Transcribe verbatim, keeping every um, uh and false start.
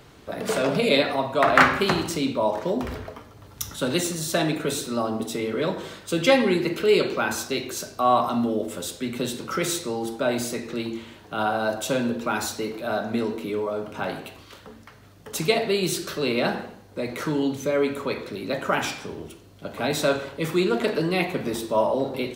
So here I've got a P E T bottle. So this is a semi-crystalline material. So generally the clear plastics are amorphous because the crystals basically uh, turn the plastic uh, milky or opaque. To get these clear, they're cooled very quickly. They're crash cooled. Okay, so if we look at the neck of this bottle, it's